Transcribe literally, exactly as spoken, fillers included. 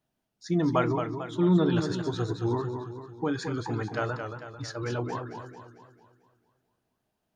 Sin embargo, solo una de las esposas de Burr puede ser documentada, Isabella Ward.